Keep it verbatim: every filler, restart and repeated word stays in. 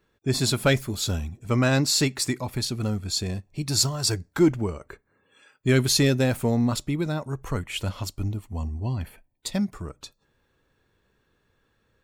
This is a faithful saying. If a man seeks the office of an overseer, he desires a good work. The overseer, therefore, must be without reproach, the husband of one wife, temperate.